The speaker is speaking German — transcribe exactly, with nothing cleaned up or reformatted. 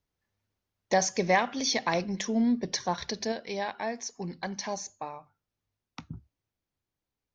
Das gewerbliche Eigentum betrachtete er als unantastbar.